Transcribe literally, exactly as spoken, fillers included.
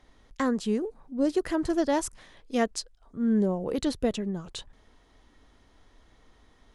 And you? Will you come to the desk? Yet, no, it is better not.